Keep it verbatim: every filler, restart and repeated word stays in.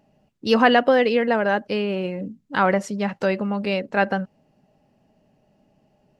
Y ojalá poder ir, la verdad, eh, ahora sí ya estoy como que tratando